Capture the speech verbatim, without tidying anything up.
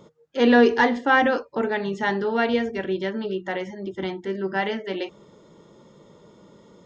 Eloy Alfaro organizando varias guerrillas militares en diferentes lugares del eje.